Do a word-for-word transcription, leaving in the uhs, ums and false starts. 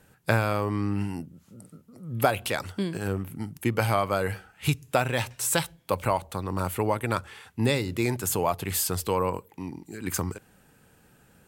Um, verkligen. Mm. Uh, vi behöver hitta rätt sätt att prata om de här frågorna. Nej, det är inte så att ryssen står och liksom